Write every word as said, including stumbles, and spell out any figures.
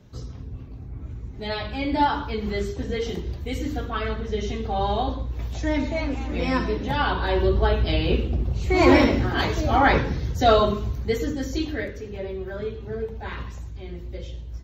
Then I end up in this position. This is the final position called shrimp. Shrimp. Yeah. Good job. I look like a shrimp. shrimp. Nice. All right. So this is the secret to getting really, really fast and efficient.